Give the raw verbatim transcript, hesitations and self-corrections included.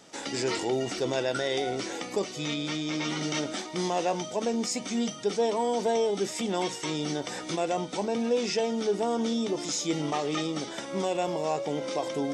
Je trouve que madame est coquine. Madame promène ses cuites de verre en verre, de fine en fine. Madame promène les gènes de vingt mille officiers de marine. Madame raconte partout